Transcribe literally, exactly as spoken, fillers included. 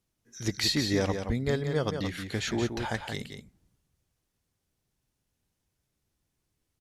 deg Sidi Rebbi almi ɣ-d-yefka cwiṭ ḥafi.